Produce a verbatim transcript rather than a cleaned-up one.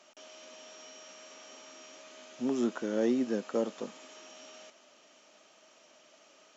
музыка аида карта